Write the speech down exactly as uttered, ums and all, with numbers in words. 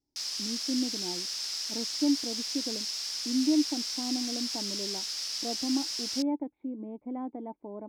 നീക്കുന്നതിനായി Russian പ്രവിശ്യകളും Indian സംസ്ഥാനങ്ങളും തമ്മിലുള്ള പ്രഥമ ഉഭയകക്ഷി മേഖലാതല ഫോറം